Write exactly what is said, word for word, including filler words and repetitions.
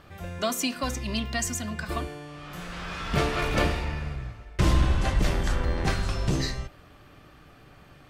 ¿Dos hijos y mil pesos en un cajón?